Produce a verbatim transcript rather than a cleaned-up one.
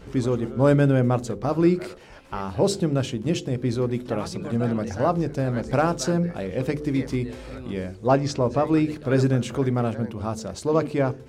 epizóde. Moje meno je Marcel Pavlík a hosťom našej dnešnej epizódy, ktorá sa bude venovať hlavne téme práce a jej efektivity, je Ladislav Pavlík, prezident školy manažmentu há cé á Slovakia.